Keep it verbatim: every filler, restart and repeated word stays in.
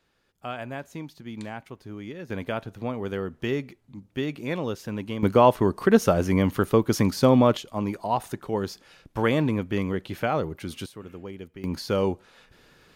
Uh, and that seems to be natural to who he is. And it got to the point where there were big, big analysts in the game of golf who were criticizing him for focusing so much on the off-the-course branding of being Rickie Fowler, which was just sort of the weight of being so